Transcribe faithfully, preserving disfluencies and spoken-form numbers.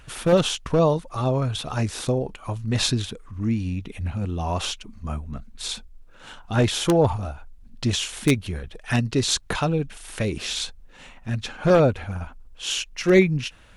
first twelve hours I thought of Missus Reed in her last moments. I saw her disfigured and discoloured face, and heard her strange